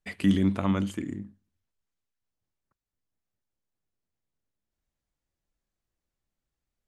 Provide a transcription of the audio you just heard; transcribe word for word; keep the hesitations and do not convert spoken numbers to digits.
احكي لي انت عملت ايه.